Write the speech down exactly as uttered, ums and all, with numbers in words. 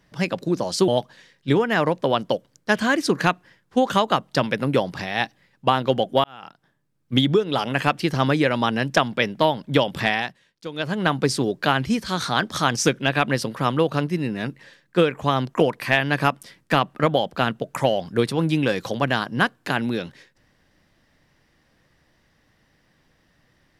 ให้กับคู่ต่อสู้หรือว่าแนวรบตะวันตกแต่ท้ายที่สุดครับพวกเขากับจำเป็นต้องยอมแพ้บางก็บอกว่ามีเบื้องหลังนะครับที่ทำให้เยอรมันนั้นจำเป็นต้องยอมแพ้จนกระทั่งนำไปสู่การที่ทหารผ่านศึกนะครับในสงครามโลกครั้งที่หนึ่งนั้นเกิดความโกรธแค้นนะครับกับระบอบการปกครองโดยเฉพาะยิ่งเลยของบรรดานักการเมือง